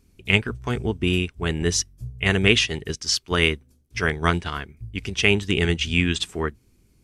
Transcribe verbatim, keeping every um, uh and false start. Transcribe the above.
The anchor point will be when this animation is displayed during runtime. You can change the image used for